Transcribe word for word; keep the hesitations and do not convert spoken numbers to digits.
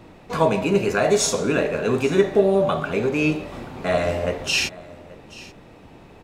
透明件其實係一啲水嚟嘅，你會見到啲波紋喺嗰啲誒。